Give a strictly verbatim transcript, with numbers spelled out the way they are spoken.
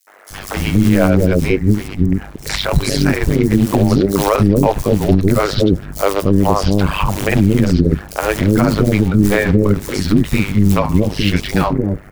the, uh, the, the, shall we say, the enormous growth of the North Coast over the past how many years. Uh, you guys have been there recently, not shooting up